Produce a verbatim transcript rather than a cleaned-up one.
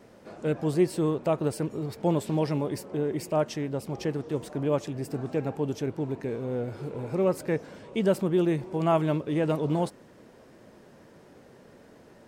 poziciju, tako da se ponosno možemo istaći da smo četvrti opskrbljivač ili distributer na području Republike Hrvatske i da smo bili, ponavljam, jedan od nos